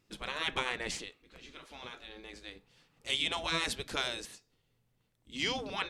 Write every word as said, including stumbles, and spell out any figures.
But I ain't buying that shit because you're gonna fall out there the next day. And you know why? It's because you want